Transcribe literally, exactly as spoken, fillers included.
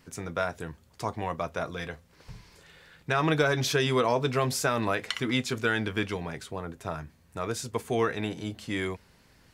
It's in the bathroom. I'll talk more about that later. Now I'm gonna go ahead and show you what all the drums sound like through each of their individual mics, one at a time. Now this is before any E Q